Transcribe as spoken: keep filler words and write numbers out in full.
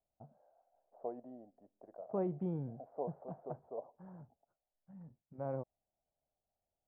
ソイビーンって言ってるかソイビーン。ら。そうそうそうそう。なるほど。